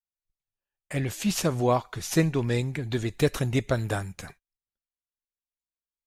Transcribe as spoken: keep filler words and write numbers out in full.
Elle fit savoir que Saint-Domingue devait être indépendante.